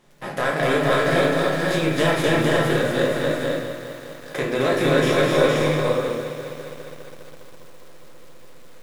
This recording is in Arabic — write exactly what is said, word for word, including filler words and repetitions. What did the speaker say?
كان دلوقتي